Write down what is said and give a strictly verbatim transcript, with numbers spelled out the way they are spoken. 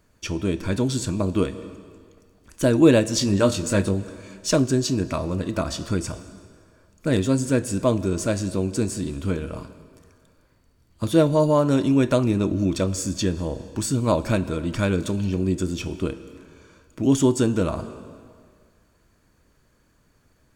球队台中市城棒队在未来之星的邀请赛中，象征性的打完了一打席退场，那也算是在职棒的赛事中正式隐退了啦。啊，虽然花花呢因为当年的五虎将事件哦，不是很好看的离开了中信兄弟这支球队，不过说真的啦，